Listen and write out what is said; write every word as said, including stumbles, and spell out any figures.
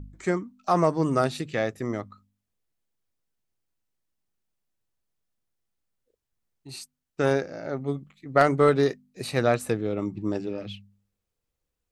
Hüküm ama bundan şikayetim yok. İşte e, bu ben böyle şeyler seviyorum, bilmeceler.